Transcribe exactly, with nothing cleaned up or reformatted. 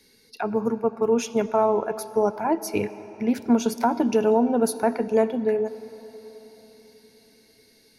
або грубе порушення правил експлуатації, ліфт може стати джерелом небезпеки для людини.